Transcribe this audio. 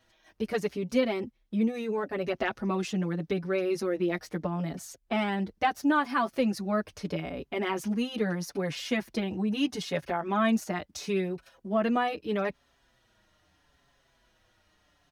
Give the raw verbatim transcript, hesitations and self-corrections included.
Because if you didn't, you knew you weren't going to get that promotion or the big raise or the extra bonus. And that's not how things work today. And as leaders, we're shifting, we need to shift our mindset to what am I, you know,